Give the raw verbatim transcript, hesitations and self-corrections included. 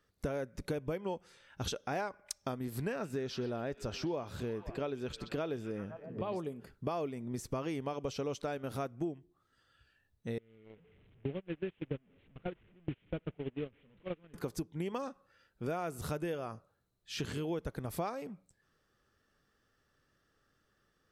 באים לו, עכשיו, היה המבנה הזה של העץ השוח, תקרא לזה איך שתקרא לזה. באולינג. באולינג, מספרים, ארבע, שלוש, שתיים, אחת, בום. גורם לזה שגם מכבי תקפו בשיטת אקורדיון. כל הזמן התקפצו פנימה, ואז חדרה שחררו את הכנפיים,